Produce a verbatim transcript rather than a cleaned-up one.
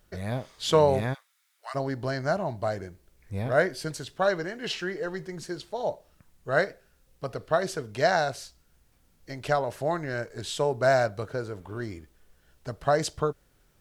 Yeah. So yeah. why don't we blame that on Biden? Yeah. Right? Since it's private industry, everything's his fault, right? But the price of gas in California is so bad because of greed. The price per